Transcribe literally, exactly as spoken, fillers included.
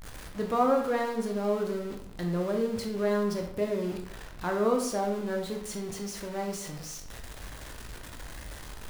The Borough Grounds at Oldham and the Wellington Grounds at Bury are also noted centres for races.